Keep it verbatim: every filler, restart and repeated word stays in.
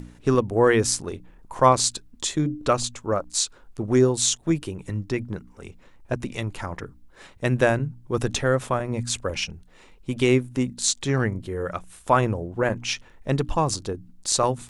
He laboriously crossed two dust ruts, the wheels squeaking indignantly at the encounter, and then, with a terrifying expression, he gave the steering gear a final wrench and deposited self